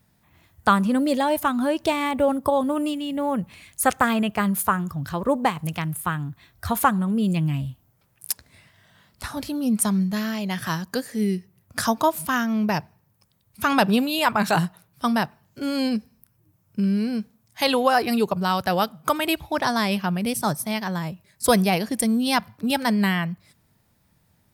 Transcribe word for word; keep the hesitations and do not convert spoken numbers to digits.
ตอนที่น้องมีนเล่าให้ฟังเฮ้ยแกโดนโกงนู่นนี่นี่นู่นสไตล์ในการฟังของเขารูปแบบในการฟังเขาฟังน้องมีนยังไงเท่าที่มีนจำได้นะคะก็คือเขาก็ฟังแบบฟังแบบเงียบๆอะค่ะฟังแบบอืมอืมให้รู้ว่ายังอยู่กับเราแต่ว่าก็ไม่ได้พูดอะไรค่ะไม่ได้สอดแทรกอะไรส่วนใหญ่ก็คือจะเงียบเงียบนาน